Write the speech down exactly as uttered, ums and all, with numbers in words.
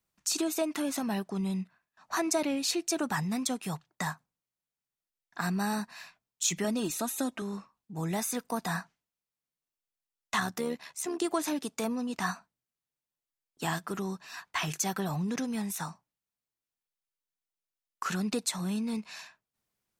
치료센터에서 말고는 환자를 실제로 만난 적이 없다. 아마 주변에 있었어도 몰랐을 거다. 다들 숨기고 살기 때문이다. 약으로 발작을 억누르면서. 그런데 저 애는